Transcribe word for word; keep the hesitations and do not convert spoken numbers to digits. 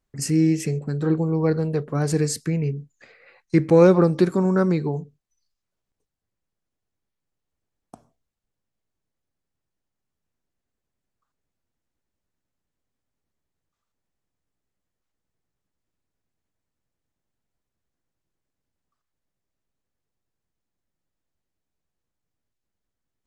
Si, si encuentro algún lugar donde pueda hacer spinning y puedo de pronto ir con un amigo.